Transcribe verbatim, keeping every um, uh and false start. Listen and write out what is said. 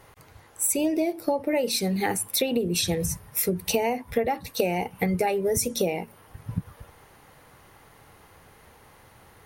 Sealed Air Corporation has three divisions: Food Care, Product Care, and Diversey Care.